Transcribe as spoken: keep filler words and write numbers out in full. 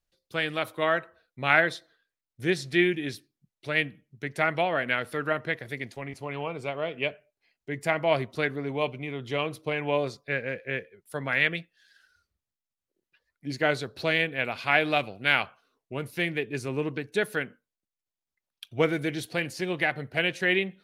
playing left guard. Myers, this dude is playing big-time ball right now. Third-round pick, I think, in twenty twenty-one. Is that right? Yep. Big-time ball. He played really well. Benito Jones playing well as, uh, uh, from Miami. These guys are playing at a high level. Now, one thing that is a little bit different, whether they're just playing single gap and penetrating